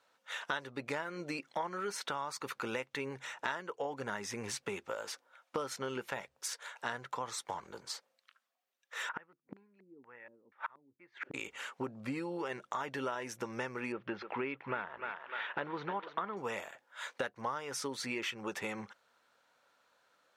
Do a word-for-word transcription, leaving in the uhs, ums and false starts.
and began the onerous task of collecting and organizing his papers, personal effects, and correspondence. I was keenly aware of how history would view and idolize the memory of this great man, and was not unaware that my association with him